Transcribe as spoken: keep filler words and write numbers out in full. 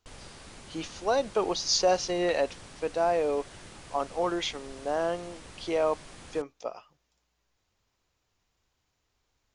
He fled but was assassinated at Phadao on orders from Nang Keo Phimpha.